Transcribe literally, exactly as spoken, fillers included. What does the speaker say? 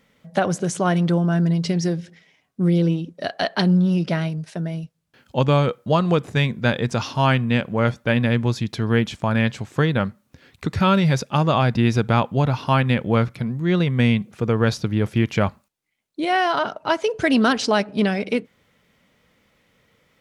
That was the sliding door moment in terms of really a, a new game for me. Although one would think that it's a high net worth that enables you to reach financial freedom, Kokani has other ideas about what a high net worth can really mean for the rest of your future. Yeah, I think pretty much like, you know, it.